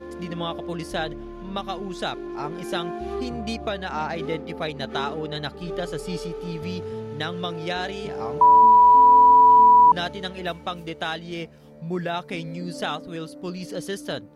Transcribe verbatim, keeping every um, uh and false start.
din ng mga kapulisan makausap ang isang hindi pa na-identify na tao na nakita sa C C T V nang mangyari ang natin ang ilang pang detalye mula kay New South Wales Police Assistant